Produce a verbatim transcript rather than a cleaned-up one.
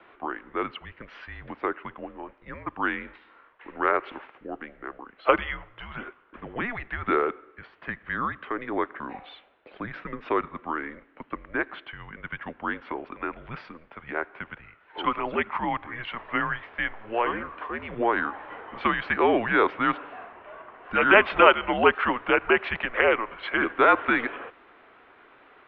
brain. That is, we can see what's actually going on in the brain when rats are forming memories. How do you do that? The way we do that is to take very tiny electrodes, place them inside of the brain, put them next to individual brain cells, and then listen to the activity. So an electrode is a very thin wire? Tiny wire. So you say, oh yes, there's... Now there's that's not an electrode, that Mexican hat on his head. Yeah, that thing...